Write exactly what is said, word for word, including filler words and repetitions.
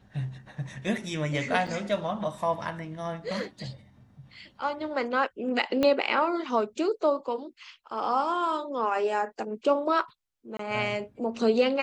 Ước gì mà giờ có ai nấu cho món bò kho mà ăn thì ngon quá trời. Ờ, nhưng mà nói bạn nghe bảo hồi trước tôi cũng ở ngoài à, tầm trung á, mà À, một thời gian